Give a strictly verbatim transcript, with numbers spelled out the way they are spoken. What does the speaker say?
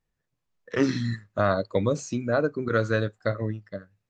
Ah, como assim? Nada com groselha ficar ruim, cara.